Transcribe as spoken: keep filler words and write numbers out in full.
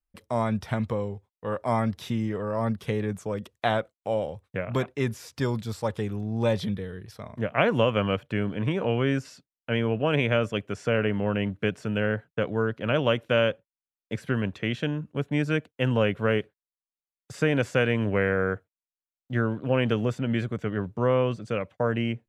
on tempo or on key or on cadence like at all. Yeah. But it's still just like a legendary song. Yeah, I love M F Doom, and he always, I mean, well, one, he has like the Saturday morning bits in there that work, and I like that experimentation with music. And like, right, say in a setting where you're wanting to listen to music with your bros, it's at a party,